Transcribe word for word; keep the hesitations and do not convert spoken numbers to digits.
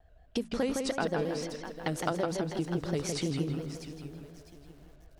Give place to others as others have given place to you.